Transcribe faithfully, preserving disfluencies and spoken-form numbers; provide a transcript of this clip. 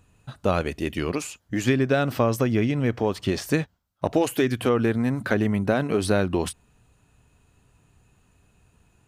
davet ediyoruz. yüz elliden fazla yayın ve podcast'i Aposto editörlerinin kaleminden özel dosya